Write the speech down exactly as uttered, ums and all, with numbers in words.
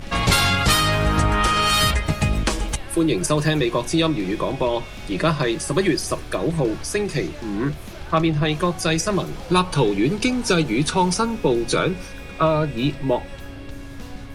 歡迎收聽美國之音粵語廣播，而家係十一月十九號星期五，下面係國際新聞。立陶宛經濟與創新部長阿爾莫